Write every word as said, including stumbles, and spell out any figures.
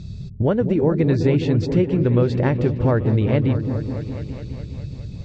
One of the organizations taking the most active part in the anti